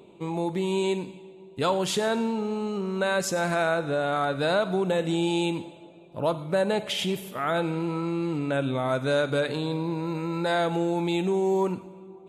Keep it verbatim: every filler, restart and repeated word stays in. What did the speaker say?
مبين يغشى الناس هذا عذاب أليم ربنا اكشف عنا العذاب إنا مؤمنون